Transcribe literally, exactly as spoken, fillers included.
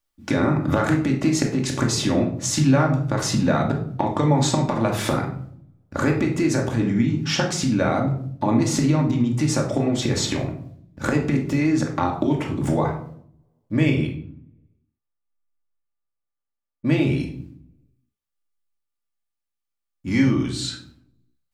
Quelqu'un va répéter cette expression syllabe par syllabe en commençant par la fin. Répétez après lui chaque syllabe en essayant d'imiter sa prononciation. Répétez à haute voix. Me. Me. Use.